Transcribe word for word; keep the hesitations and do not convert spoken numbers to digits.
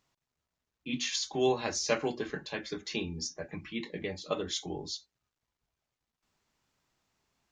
Each school has several different types of teams that compete against other schools.